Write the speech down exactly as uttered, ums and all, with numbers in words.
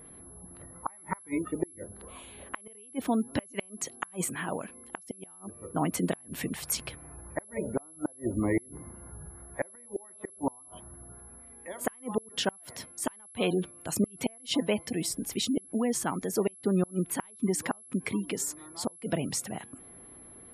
Eine Rede von Präsident Eisenhower aus dem Jahr neunzehnhundertdreiundfünfzig. Seine Botschaft, sein Appell, das militärische Wettrüsten zwischen den U S A und der Sowjetunion im Zeichen des Kalten Krieges soll gebremst werden.